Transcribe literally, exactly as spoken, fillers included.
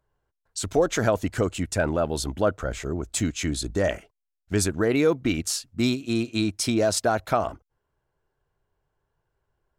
Support your healthy C O Q ten levels and blood pressure with two chews a day. Visit Radio Beets, B E E T S dot com.